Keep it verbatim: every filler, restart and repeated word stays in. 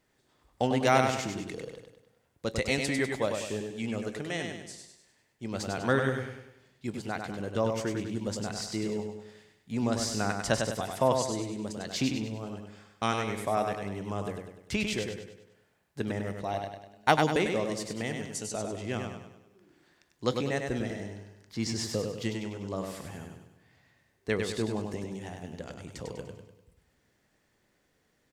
Only God is truly good. But to answer your question, you know the commandments. You must not murder. You must not commit adultery. You must not steal. You must not testify falsely. You must not cheat anyone. Honor your father and your mother. Teacher, the man replied, I've obeyed all these commandments since I was young. Looking at the man, Jesus felt genuine love for him. There was still one thing you haven't done, he told him.